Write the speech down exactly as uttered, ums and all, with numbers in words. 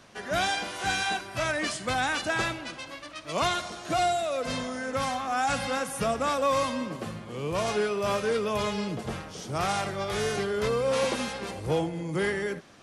Egyszer felismertem, akkor újra ez lesz a dalom. Ladi-ladi-lom, sárga ürőm, honvéd.